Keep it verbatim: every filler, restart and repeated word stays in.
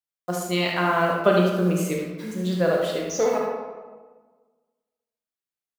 Vlastne a plniť tú misiu. Myslím, že to je lepšie. Souhla